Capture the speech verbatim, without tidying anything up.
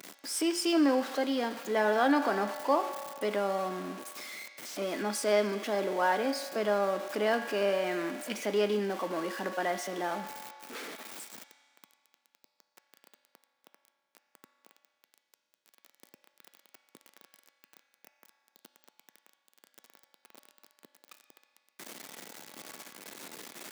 Sí, sí, me gustaría. La verdad no conozco, pero eh, no sé mucho de lugares, pero creo que mm, estaría lindo como viajar para ese lado.